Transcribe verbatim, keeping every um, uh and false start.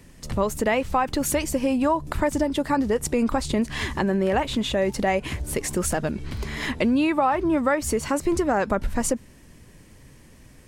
To the polls today, five till six to hear your presidential candidates being questioned, and then the election show today, six till seven. A new ride, Neurosis, has been developed by Professor